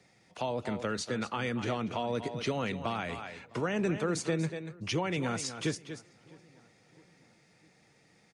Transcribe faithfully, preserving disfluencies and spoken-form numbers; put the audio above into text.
Pollock and Thurston. I am John Pollock, joined by Brandon Thurston, joining us just